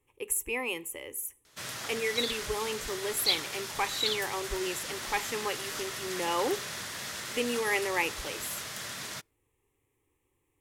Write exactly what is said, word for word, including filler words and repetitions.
experiences. And you're going to be willing to listen and question your own beliefs and question what you think you know, then you are in the right place.